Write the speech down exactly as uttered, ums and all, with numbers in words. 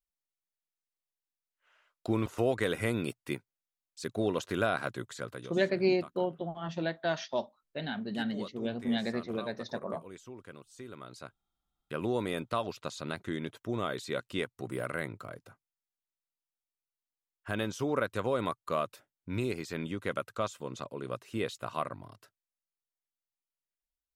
Kun Vogel hengitti, se kuulosti läähätykseltä. ছবি আঁকা কি তো তোমার আসলে একটা শখ, তাই না? আমি তো জানি যে ছবি আঁকা তুমি আগে থেকে ছবি আঁকার চেষ্টা করো। Oli sulkenut silmänsä ja luomien taustassa näkyi nyt punaisia kieppuvia renkaita. Hänen suuret ja voimakkaat, miehisen jykevät kasvonsa olivat hiestä harmaat.